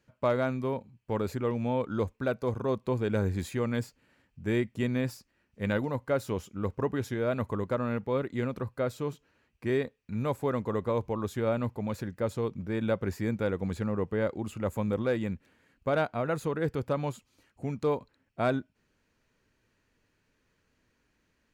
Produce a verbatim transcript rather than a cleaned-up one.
pagando, por decirlo de algún modo, los platos rotos de las decisiones de quienes, en algunos casos, los propios ciudadanos colocaron en el poder y en otros casos que no fueron colocados por los ciudadanos, como es el caso de la presidenta de la Comisión Europea, Ursula von der Leyen. Para hablar sobre esto estamos junto al